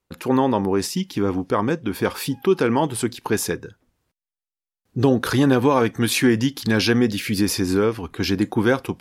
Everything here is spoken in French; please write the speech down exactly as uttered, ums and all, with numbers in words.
tournant dans mon récit qui va vous permettre de faire fi totalement de ce qui précède. Donc rien à voir avec Monsieur Eddy qui n'a jamais diffusé ses œuvres, que j'ai découvertes au